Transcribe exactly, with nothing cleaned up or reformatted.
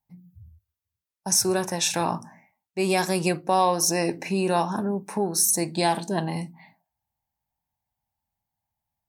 و صورتش را به یقه باز پیراهن و پوست گردن